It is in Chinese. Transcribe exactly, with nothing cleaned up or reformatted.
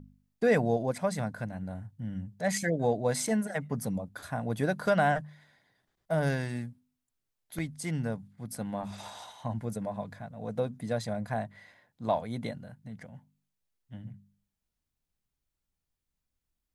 对，我我超喜欢柯南的，嗯，但是我我现在不怎么看，我觉得柯南，呃，最近的不怎么好，不怎么好看了，我都比较喜欢看老一点的那种，嗯。